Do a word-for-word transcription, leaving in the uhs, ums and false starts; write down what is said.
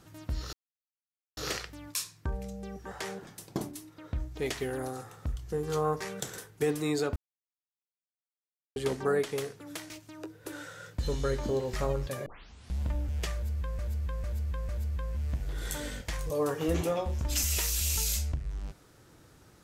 Take your uh, thing off. Bend these up. You'll break it. You'll break the little contact. Lower hinge off.